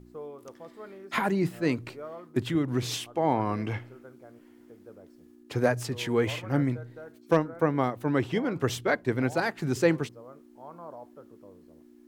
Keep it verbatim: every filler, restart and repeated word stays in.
How do you think that you would respond to that situation? I mean, from from a, from a human perspective, and it's actually the same perspective.